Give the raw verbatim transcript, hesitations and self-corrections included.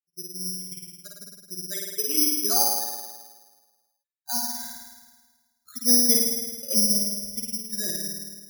Хотел сказать,